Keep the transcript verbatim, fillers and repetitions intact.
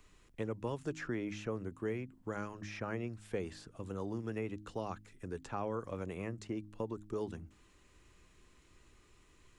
And above the tree shone the great, round, shining face of an illuminated clock in the tower of an antique public building.